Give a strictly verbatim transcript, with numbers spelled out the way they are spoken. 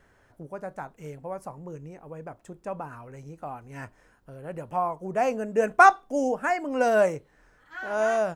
กูก็จะจัดเองเพราะว่า สองหมื่น นี้เอาไว้แบบชุดเจ้าบ่าวอะไรอย่างนี้ก่อนไงเออแล้วเดี๋ยวพอกูได้เงินเดือนปั๊บกูให้มึงเลยเออ